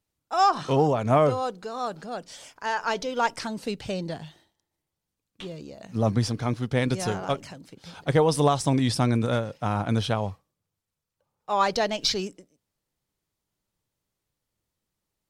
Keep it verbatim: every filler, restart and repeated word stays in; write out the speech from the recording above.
Oh, oh, I know. God, God, God. Uh, I do like Kung Fu Panda. Yeah, yeah. Love me some Kung Fu Panda yeah, too. I like oh, Kung Fu Panda. Okay, what was the last song that you sung in the uh, in the shower? Oh, I don't actually.